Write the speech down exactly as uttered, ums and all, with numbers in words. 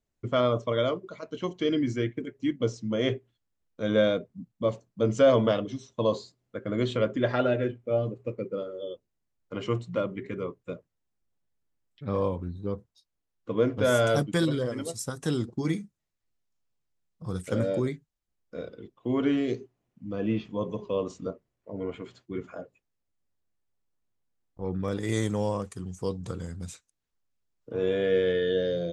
فعلا اتفرج عليها. ممكن حتى شفت انمي زي كده كتير، بس ما ايه، لا، بف- بنساهم يعني، بشوف خلاص. لكن لو جيت شغلت لي حلقه كده شفتها بفتكر ده، انا شفت ده قبل كده وبتاع. اه بالظبط. طب انت بس تحب بتروح السينما؟ المسلسلات الكوري او الافلام آه الكوري؟ آه الكوري ماليش برضه خالص، لا. عمري ما شفت كوري في حياتي. امال ايه نوعك المفضل يعني مثلا؟ آه